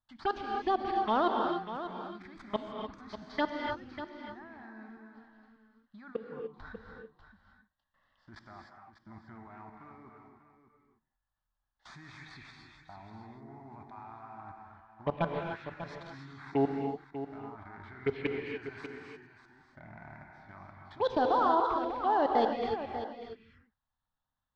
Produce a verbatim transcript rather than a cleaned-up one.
Toi, tu me tapes. Voilà, voilà. YOLO. C'est ça. Donc, euh, ouais, on peut. C'est justifié. Ah, on va pas. On va pas faire ce qu'il faut. Je le fais. Oh, ça va, hein. T'as dit.